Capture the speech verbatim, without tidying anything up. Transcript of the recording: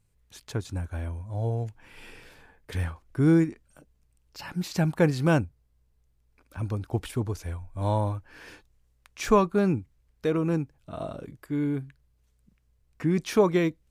스쳐 지나가요. 어, 그래요. 그 잠시 잠깐이지만 한번 곱씹어 보세요. 어, 추억은 때로는 아, 그, 그 추억의